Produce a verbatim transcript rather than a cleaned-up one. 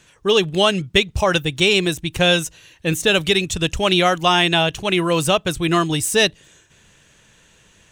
really one big part of the game is because instead of getting to the twenty-yard line, uh, twenty rows up as we normally sit,